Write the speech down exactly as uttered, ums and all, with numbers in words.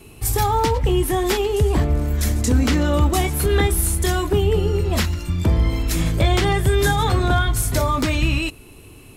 So easily to you it's mystery.